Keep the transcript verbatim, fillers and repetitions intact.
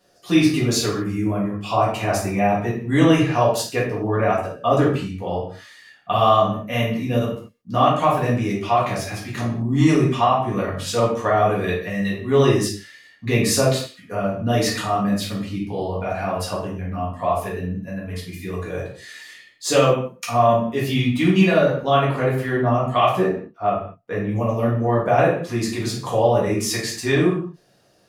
please give us a review on your podcasting app. It really helps get the word out to other people. Um, and, you know, the Nonprofit M B A podcast has become really popular. I'm so proud of it. And it really is getting such uh, nice comments from people about how it's helping their nonprofit, and, and it makes me feel good. So um, if you do need a line of credit for your nonprofit uh, and you want to learn more about it, please give us a call at eight six two,